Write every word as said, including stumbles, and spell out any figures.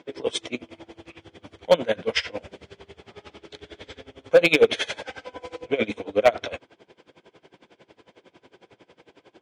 svetlosti, onda je došao period velikog rata.